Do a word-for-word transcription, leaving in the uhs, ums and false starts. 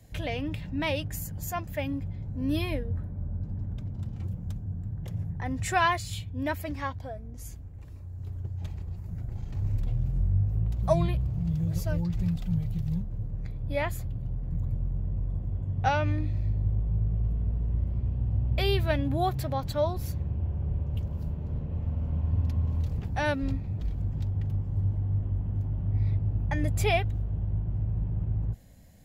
Cycling makes something new. And trash, nothing happens. Only use so, old things to make it new? Yes. Um even water bottles. Um and the tip